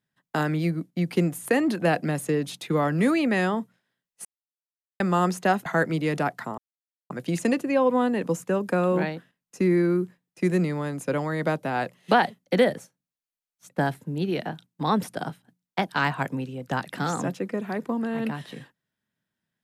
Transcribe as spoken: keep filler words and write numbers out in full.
Um, you, you can send that message to our new email, momstuff at heart media dot com. If you send it to the old one, it will still go right. to to the new one, so don't worry about that. But it is Stuff Media, Mom Stuff, at i heart media dot com. Such a good hype woman. I got you.